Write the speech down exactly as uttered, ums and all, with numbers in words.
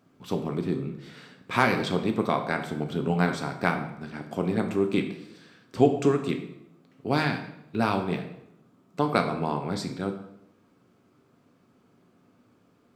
ส่งผลไปถึงภาคเอกชนที่ประกอบการส่งผลถึงโรงงานอุตสาหกรรมนะครับคนที่ทำธุรกิจทุกธุรกิจว่าเราเนี่ยต้องกลับมามองว่าสิ่งที่เรา